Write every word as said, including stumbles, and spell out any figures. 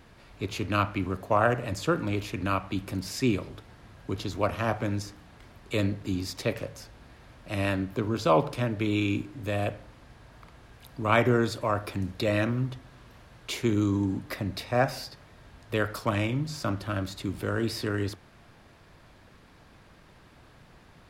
It should not be required, and certainly it should not be concealed, which is what happens in these tickets. And the result can be that riders are condemned to contest their claims, sometimes to very serious